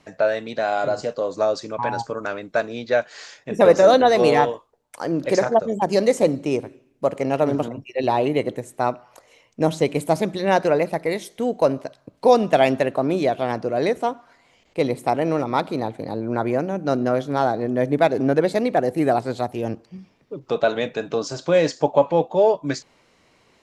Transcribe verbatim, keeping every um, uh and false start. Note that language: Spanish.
de mirar sí. hacia todos lados, sino apenas ah. por una ventanilla. Entonces, sobre todo no de tengo... mirar. Creo Exacto. que la sensación de sentir, porque no es lo mismo uh-huh. sentir el aire que te está... No sé, que estás en plena naturaleza, que eres tú contra, contra, entre comillas, la naturaleza, que el estar en una máquina. Al final, un avión no, no, no es nada, no, es ni pare, no debe ser ni parecida la sensación. Totalmente. Entonces, pues, poco a poco me